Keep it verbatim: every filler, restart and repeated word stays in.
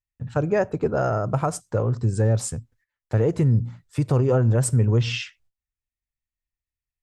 فرجعت كده بحثت قلت ازاي ارسم. فلقيت ان في طريقه لرسم الوش